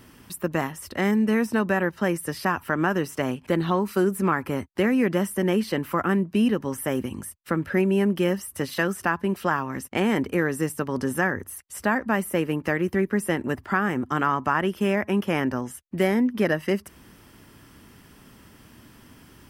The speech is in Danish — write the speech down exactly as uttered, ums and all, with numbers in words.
It's the best, and there's no better place to shop for Mother's Day than Whole Foods Market. They're your destination for unbeatable savings. From premium gifts to show-stopping flowers and irresistible desserts. Start by saving thirty-three percent with Prime on all body care and candles. Then get a fifty